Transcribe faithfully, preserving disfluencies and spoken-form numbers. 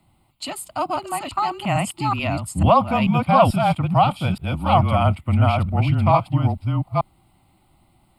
Just open my podcast studio. Welcome to Passage to Profit, the Road to Entrepreneurship, where we talk with